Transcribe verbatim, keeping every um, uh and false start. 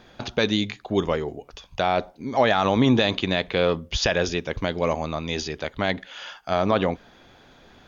pedig kurva jó volt. Tehát ajánlom mindenkinek, szerezzétek meg valahonnan, nézzétek meg. Nagyon